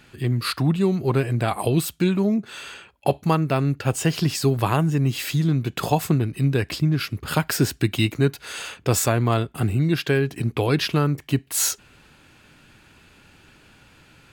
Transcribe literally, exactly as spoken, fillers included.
im Studium oder in der Ausbildung, ob man dann tatsächlich so wahnsinnig vielen Betroffenen in der klinischen Praxis begegnet, das sei mal anhingestellt. In Deutschland gibt's